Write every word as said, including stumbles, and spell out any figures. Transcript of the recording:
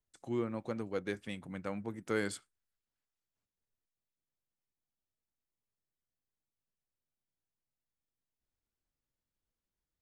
escudo, ¿no? Cuando jugás Death Link, comentaba un poquito de eso.